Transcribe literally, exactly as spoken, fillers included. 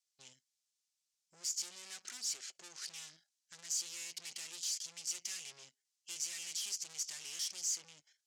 У стены напротив кухня. Она сияет металлическими деталями, идеально чистыми столешницами,